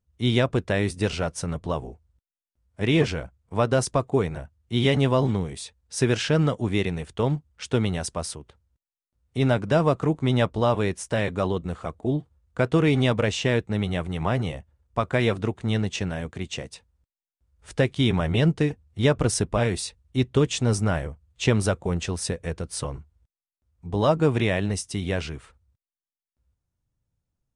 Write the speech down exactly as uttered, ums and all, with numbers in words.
и я пытаюсь держаться на плаву. Реже, вода спокойна, и я не волнуюсь, совершенно уверенный в том, что меня спасут. Иногда вокруг меня плавает стая голодных акул, которые не обращают на меня внимания, пока я вдруг не начинаю кричать. В такие моменты я просыпаюсь и точно знаю, чем закончился этот сон. Благо в реальности я жив.